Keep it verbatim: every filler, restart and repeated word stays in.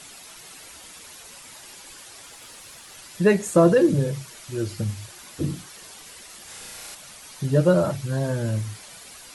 Direkt sade mi diyorsun? Ya da he.